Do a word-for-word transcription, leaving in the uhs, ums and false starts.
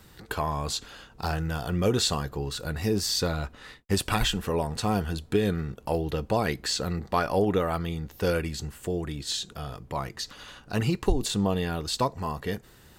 cars and uh, and motorcycles, and his uh, his passion for a long time has been older bikes, and by older I mean thirties and forties uh, bikes. And he pulled some money out of the stock market